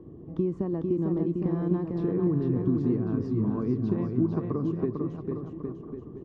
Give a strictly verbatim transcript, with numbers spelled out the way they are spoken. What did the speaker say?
Chiesa latinoamericana c'è un entusiasmo e c'è una prospettiva.